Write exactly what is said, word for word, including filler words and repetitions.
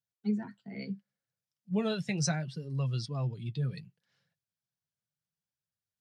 Exactly. One of the things I absolutely love as well, what you're doing,